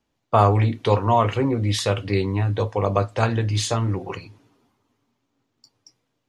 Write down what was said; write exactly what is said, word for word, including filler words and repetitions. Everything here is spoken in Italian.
Pauli tornò al Regno di Sardegna dopo la battaglia di Sanluri.